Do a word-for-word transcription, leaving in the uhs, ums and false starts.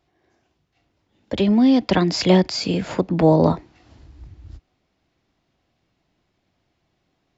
прямые трансляции футбола